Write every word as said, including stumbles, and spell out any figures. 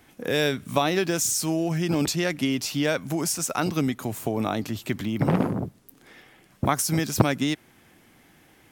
Äh, weil das so hin und her geht hier, wo ist das andere Mikrofon eigentlich geblieben? Magst du mir das mal geben?